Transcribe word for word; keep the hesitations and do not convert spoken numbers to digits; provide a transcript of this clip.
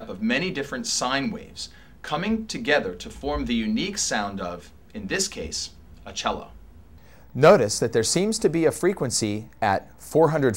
of many different sine waves coming together to form the unique sound of, in this case, a cello. Notice that there seems to be a frequency at four hundred